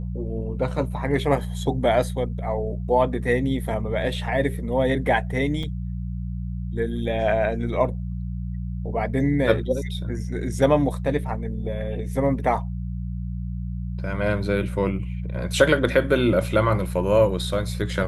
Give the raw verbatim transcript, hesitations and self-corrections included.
ودخل في حاجة شبه ثقب أسود أو بعد تاني، فما بقاش عارف إن هو يرجع تاني لل... للأرض. وبعدين ده بس. الز- الزمن مختلف عن ال- الزمن بتاعه. تمام زي الفل. يعني انت شكلك بتحب الافلام عن الفضاء والساينس فيكشن